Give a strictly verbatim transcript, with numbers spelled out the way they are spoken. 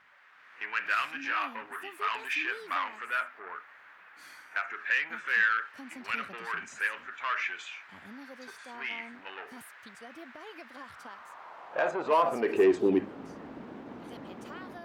He went down to Joppa, where he found a ship bound for that port. After paying the fare, he went aboard and sailed for Tarshish to flee from the Lord. As is often the case when we